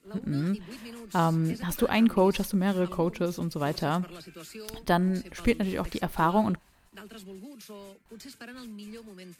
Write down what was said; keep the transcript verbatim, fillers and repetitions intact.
Mhm. Ähm, hast du einen Coach, hast du mehrere Coaches und so weiter, dann spielt natürlich auch die Erfahrung und